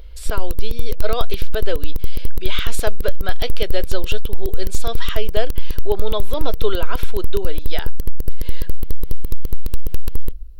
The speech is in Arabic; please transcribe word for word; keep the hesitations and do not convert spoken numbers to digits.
سعودي رائف بدوي بحسب ما أكدت زوجته إنصاف حيدر ومنظمة العفو الدولية.